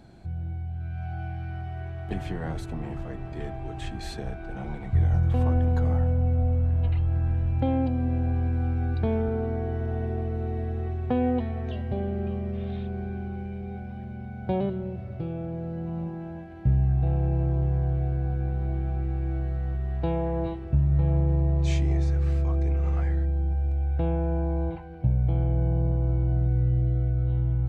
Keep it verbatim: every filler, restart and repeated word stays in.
If you're asking me if I did what she said, then I'm gonna get out of the fucking car. She is a fucking liar.